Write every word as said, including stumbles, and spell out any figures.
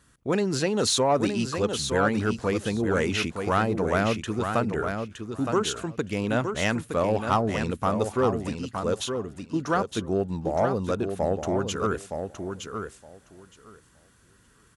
When Inzana saw the Eclipse bearing her plaything away, she cried aloud to the Thunder, who burst from Pegāna and fell howling upon the throat of the Eclipse, who dropped the golden ball and let it fall towards earth.